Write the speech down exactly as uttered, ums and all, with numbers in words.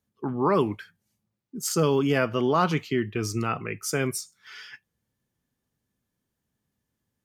wrote. So yeah, the logic here does not make sense.